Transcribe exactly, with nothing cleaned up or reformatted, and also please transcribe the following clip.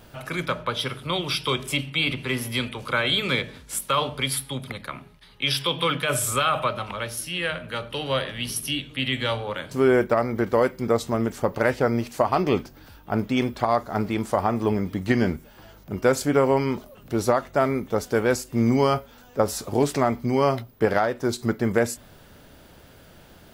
Открыто подчеркнул, что теперь президент Украины стал преступником. И что только с Западом Россия готова вести переговоры. Das würde dann bedeuten, dass man mit Verbrechern nicht verhandelt an dem Tag, an dem Verhandlungen beginnen. Und das wiederum besagt dann, dass der Westen nur, dass Russland nur bereit ist, mit dem Westen